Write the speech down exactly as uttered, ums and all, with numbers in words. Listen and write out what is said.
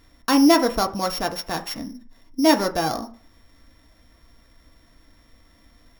I never felt more satisfaction. Never, Belle.